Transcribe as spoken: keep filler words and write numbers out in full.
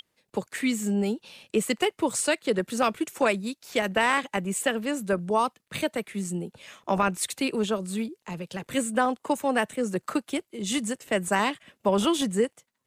pour cuisiner. Et c'est peut-être pour ça qu'il y a de plus en plus de foyers qui adhèrent à des services de boîtes prêtes à cuisiner. On va en discuter aujourd'hui avec la présidente cofondatrice de Cookit, Judith Fetzer. Bonjour Judith.